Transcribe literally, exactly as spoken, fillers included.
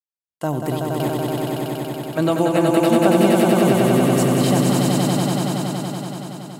Men de vågar inte klippa ner för att de inte känner.